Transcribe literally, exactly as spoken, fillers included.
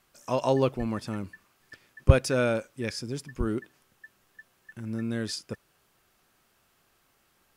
I'll, I'll look one more time. But, uh, yeah, so there's the Brute. And then there's the...